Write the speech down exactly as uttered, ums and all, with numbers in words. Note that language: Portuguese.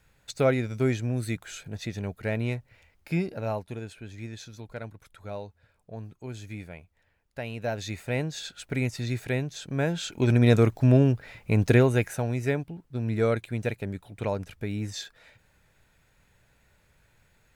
História de dois músicos nascidos na Ucrânia que, a dada altura das suas vidas, se deslocaram para Portugal, onde hoje vivem. Têm idades diferentes, experiências diferentes, mas o denominador comum entre eles é que são um exemplo do melhor que o intercâmbio cultural entre países